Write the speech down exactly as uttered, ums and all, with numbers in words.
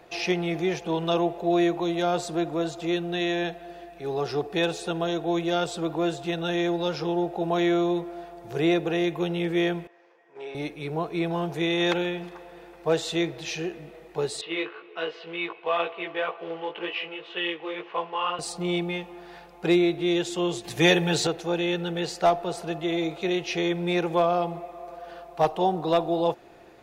Ще не вижду на руку его язвы гвоздиные, и вложу перста моего язвы гвоздиные, и вложу руку мою в ребра его не вем, не имам веры, посех, посех осьмих паки бяху внутричницы его и Фома с ними. Приди, Иисус, дверьми затвори на места посреди их, и речей мир вам. Потом глаголов